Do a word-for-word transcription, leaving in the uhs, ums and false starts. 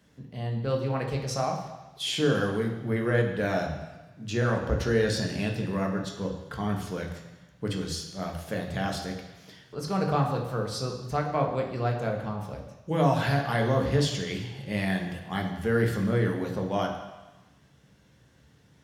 And Bill, do you want to kick us off? Sure. We we read uh, Gerald Petraeus and Anthony Roberts' book Conflict, which was uh, fantastic. Let's go into Conflict first. So talk about what you liked out of Conflict. Well, I love history, and I'm very familiar with a lot